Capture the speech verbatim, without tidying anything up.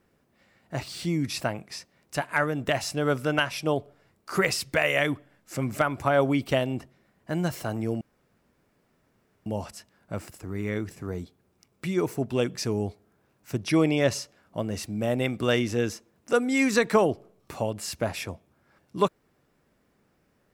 A huge thanks to Aaron Dessner of The National, Chris Bayo from Vampire Weekend, and Nathaniel Mott of three oh three. Beautiful blokes all, for joining us on this Men in Blazers, the musical pod special. Look